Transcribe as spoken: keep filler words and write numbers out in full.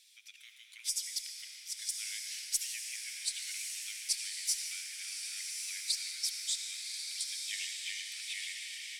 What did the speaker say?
A teď jako konec celý spektrumatické snahy z té jedné hry prostě vyrobil tak co nejvíc nové ideální nějaký live service způsobem prostě těžit, těžit a těžit.